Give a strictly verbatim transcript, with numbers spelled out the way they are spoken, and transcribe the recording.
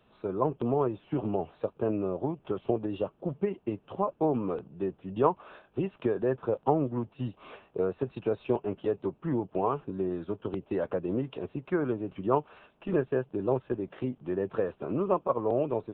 lentement et sûrement. Certaines routes sont déjà coupées et trois hommes d'étudiants risquent d'être engloutis. Euh, cette situation inquiète au plus haut point les autorités académiques ainsi que les étudiants qui ne cessent de lancer des cris de détresse. Nous en parlons dans ce